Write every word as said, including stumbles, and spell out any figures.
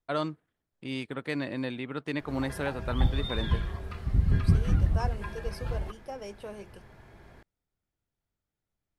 Aaron, y creo que en, en el libro tiene como una historia totalmente diferente. Sí, total, una historia súper rica. De hecho, es el que